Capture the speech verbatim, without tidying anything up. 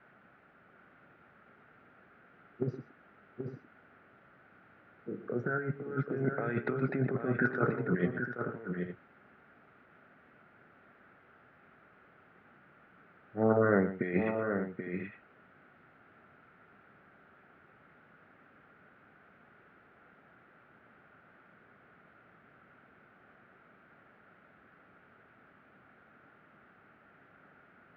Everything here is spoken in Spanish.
Pues, pues, o sea, y todo el tiempo, ah, y todo el tiempo tengo que estar dormido, que estar dormido. Ah, ok, ah, ok.